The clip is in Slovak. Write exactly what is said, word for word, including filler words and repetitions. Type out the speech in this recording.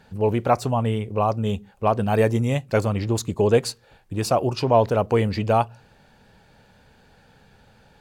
bol vypracovaný vládny, vládne nariadenie, tzv. Židovský kódex, kde sa určoval teda pojem Žida